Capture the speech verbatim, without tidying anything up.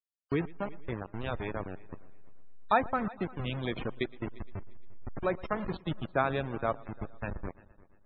Wisdom è la mia vera meta. I find speaking English a bit difficult. It's like trying to speak Italian without understanding.